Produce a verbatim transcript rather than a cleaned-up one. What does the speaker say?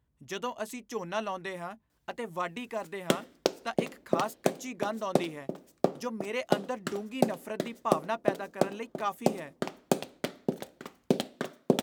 ਜਦੋਂ ਅਸੀਂ ਝੋਨਾ ਲਾਉਂਦੇ ਹਾਂ ਅਤੇ ਵਾਢੀ ਕਰਦੇ ਹਾਂ ਤਾਂ ਇੱਕ ਖ਼ਾਸ ਕੱਚੀ ਗੰਧ ਆਉਂਦੀ ਹੈ ਜੋ ਮੇਰੇ ਅੰਦਰ ਡੂੰਘੀ ਨਫ਼ਰਤ ਦੀ ਭਾਵਨਾ ਪੈਦਾ ਕਰਨ ਲਈ ਕਾਫ਼ੀ ਹੈ।